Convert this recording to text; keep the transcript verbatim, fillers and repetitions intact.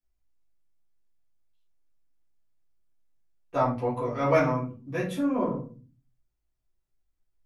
Tampoco. Ah, bueno, de hecho,